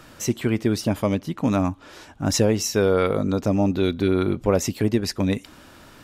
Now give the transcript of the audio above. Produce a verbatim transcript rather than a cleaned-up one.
Sécurité aussi informatique, on a un, un service euh, notamment de, de pour la sécurité parce qu'on est